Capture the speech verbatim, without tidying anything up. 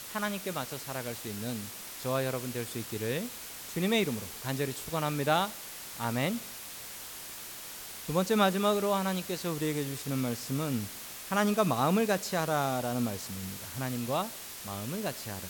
하나님께 맞춰 살아갈 수 있는 저와 여러분 될 수 있기를 주님의 이름으로 간절히 축원합니다. 아멘. 두 번째 마지막으로 하나님께서 우리에게 주시는 말씀은 하나님과 마음을 같이 하라라는 말씀입니다. 하나님과 마음을 같이 하라.